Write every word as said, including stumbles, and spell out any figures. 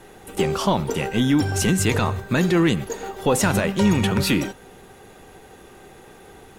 点 com 点 a u 闲斜杠 Mandarin 或下载应用程序